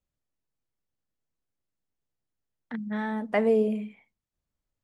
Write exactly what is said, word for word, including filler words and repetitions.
À, tại vì